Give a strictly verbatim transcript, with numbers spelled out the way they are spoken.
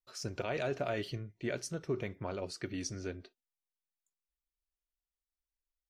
sind drei alte Eichen, die als Naturdenkmal ausgewiesen sind.